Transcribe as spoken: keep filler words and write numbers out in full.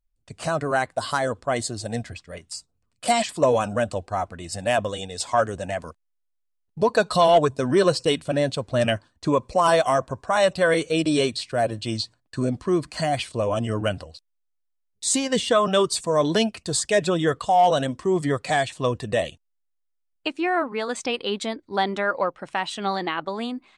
to counteract the higher prices and interest rates. Cash flow on rental properties in Abilene is harder than ever. Book a call with the Real Estate Financial Planner to apply our proprietary eighty-eight strategies to improve cash flow on your rentals. See the show notes for a link to schedule your call and improve your cash flow today. If you're a real estate agent, lender, or professional in Abilene,